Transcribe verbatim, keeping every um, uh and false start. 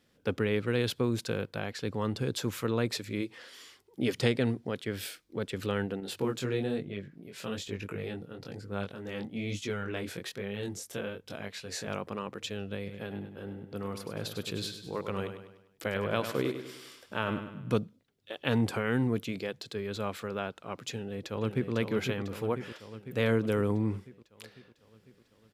the bravery, I suppose, to, to actually go into it. So for the likes of you, you've taken what you've what you've learned in the sports arena, you've you've finished your degree and, and things like that, and then used your life experience to, to actually set up an opportunity in, in the Northwest, which is working out very well for you. Um, but in turn, what you get to do is offer that opportunity to other people, like you were saying before. They're their own